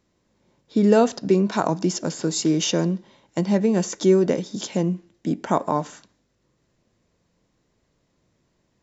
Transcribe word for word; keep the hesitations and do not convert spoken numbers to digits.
he loved being part of this association and having a skill that he can be proud of